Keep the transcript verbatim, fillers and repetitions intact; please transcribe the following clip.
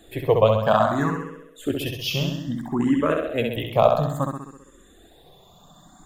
certificato bancario, su C C il cui I B A N è indicato in fatturato.